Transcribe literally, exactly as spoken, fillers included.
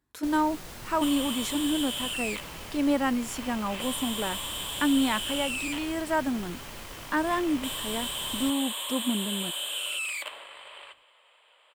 सावथुनाव फावनि अडिशन होनो थाखाय केमेरानि सिगाङाव गसंब्ला आंनि आखाइया गिलिर जादोंमोन आरो आंनि बिखाया दुब दुब मोनदोंमोन।